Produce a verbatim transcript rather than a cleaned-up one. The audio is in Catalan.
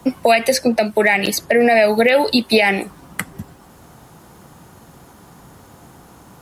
Poetes contemporanis, per una veu greu i piano.